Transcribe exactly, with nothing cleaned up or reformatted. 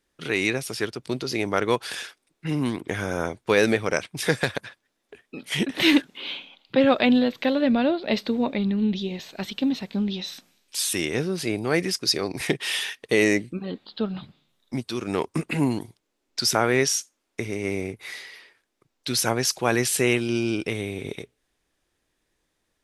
reír hasta cierto punto, sin embargo, ah, puedes mejorar. Pero en la escala de malos estuvo en un diez, así que me saqué un diez. Sí, eso sí, no hay discusión. Eh, Vale, tu turno. mi turno. ¿Tú sabes, eh, tú sabes cuál es el, eh,